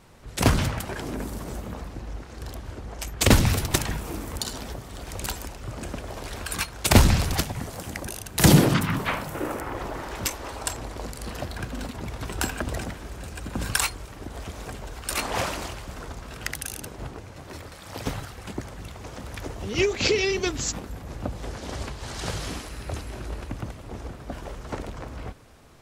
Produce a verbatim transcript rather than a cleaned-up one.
You can't even.